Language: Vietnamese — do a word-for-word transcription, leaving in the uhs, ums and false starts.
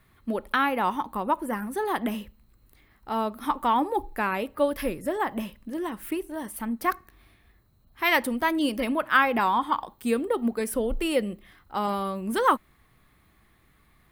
một ai đó họ có vóc dáng rất là đẹp, uh, họ có một cái cơ thể rất là đẹp, rất là fit, rất là săn chắc. Hay là chúng ta nhìn thấy một ai đó họ kiếm được một cái số tiền uh, rất là